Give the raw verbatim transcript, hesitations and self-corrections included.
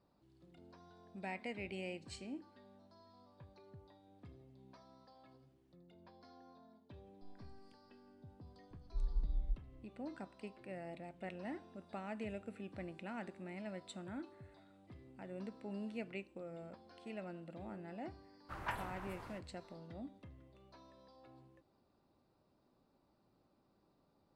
Batter ready ஆயிடுச்சு. இப்போது cup cake ரேப்பரில் ஒரு பாதி அளவுக்கு ஃபில் பண்ணிக்கலாம். அதுக்கு மேலே வச்சோன்னா அது வந்து பொங்கி அப்படியே கீழே வந்துடும். அதனால் பாதி வரைக்கும் வச்சா போதும்.